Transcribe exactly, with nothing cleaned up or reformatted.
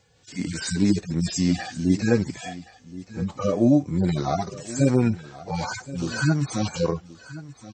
في إرسالية المسيح لتلاميذه. نقرأ من العدد الثامن وحتى الخامس عشر